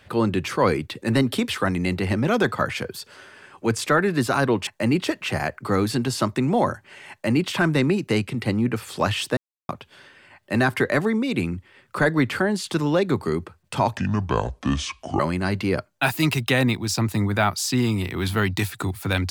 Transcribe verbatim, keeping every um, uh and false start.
in Detroit and then keeps running into him at other car shows. What started as idle ch- any chit-chat grows into something more, and each time they meet, they continue to flesh things out. And after every meeting, Craig returns to the Lego group talking about this growing idea. I think, again, it was something without seeing it, it was very difficult for them to